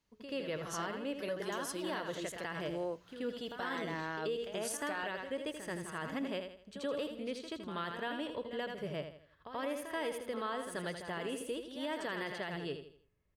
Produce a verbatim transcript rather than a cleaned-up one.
के व्यवहार में बदलाव की आवश्यकता है, क्योंकि पानी एक ऐसा प्राकृतिक संसाधन है जो एक निश्चित मात्रा में उपलब्ध है और इसका इस्तेमाल समझदारी से किया जाना चाहिए।